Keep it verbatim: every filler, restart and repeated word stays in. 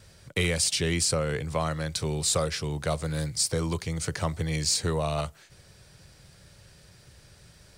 E S G, so environmental, social, governance. They're looking for companies who are